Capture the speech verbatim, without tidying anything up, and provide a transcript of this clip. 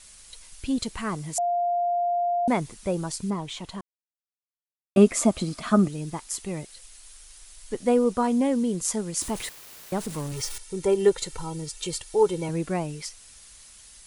Peter Pan has meant that they must now shut up. They accepted it humbly in that spirit, but they were by no means so respectful of the other boys, whom they looked upon as just ordinary braves.